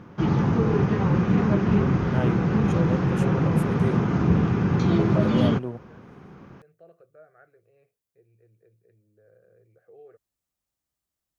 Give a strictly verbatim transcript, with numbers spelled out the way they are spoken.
ايوه شغلك شغلك في ايديهم هم يعملوه. انطلقت بقى يا معلم ايه ال ال ال ال الحقوق